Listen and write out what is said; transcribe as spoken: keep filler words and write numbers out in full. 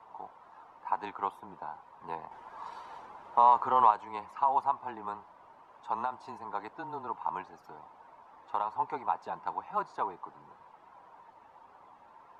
다들 그렇습니다. 네. 어, 그런 와중에 사오삼팔님은 전남친 생각에 뜬 눈으로 밤을 샜어요. 저랑 성격이 맞지 않다고 헤어지자고 했거든요.